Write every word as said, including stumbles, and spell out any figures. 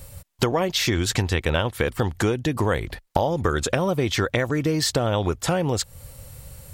The right shoes can take an outfit from good to great. Allbirds elevates your everyday style with timeless...